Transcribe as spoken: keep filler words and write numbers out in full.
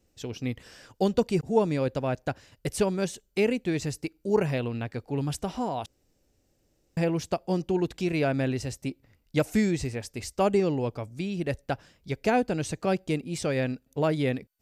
niin on toki huomioitava, että, että se on myös erityisesti urheilun näkökulmasta haaste. Urheilusta on tullut kirjaimellisesti ja fyysisesti stadionluokan viihdettä, ja käytännössä kaikkien isojen lajien